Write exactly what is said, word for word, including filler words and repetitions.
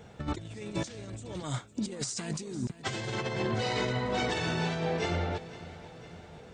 愿意这样做吗 ？Yes, I do.